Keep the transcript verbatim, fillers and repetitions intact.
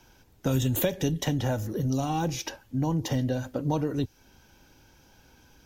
Those infected tend to have enlarged, non-tender but moderately